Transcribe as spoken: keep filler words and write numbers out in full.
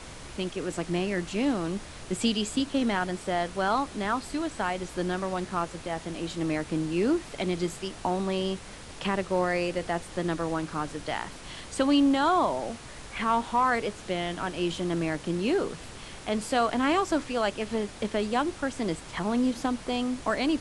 I think it was like May or June, the C D C came out and said, well, now suicide is the number one cause of death in Asian American youth, and it is the only category that that's the number one cause of death. So we know how hard it's been on Asian American youth. And so, and I also feel like if a, if a young person is telling you something, or any